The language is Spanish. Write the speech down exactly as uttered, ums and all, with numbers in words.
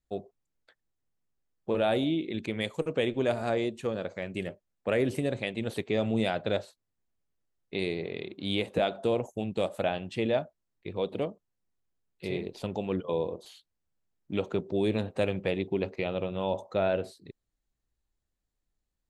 por ahí el que mejor películas ha hecho en Argentina. Por ahí el cine argentino se queda muy atrás. Eh, y este actor junto a Francella, que es otro, eh, Sí. son como los, los que pudieron estar en películas que ganaron Oscars.